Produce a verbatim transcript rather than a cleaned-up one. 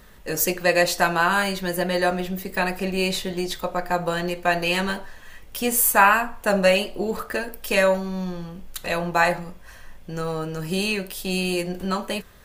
Eu sei que vai gastar mais, mas é melhor mesmo ficar naquele eixo ali de Copacabana e Ipanema, quiçá também Urca, que é um, é um bairro no, no Rio que não tem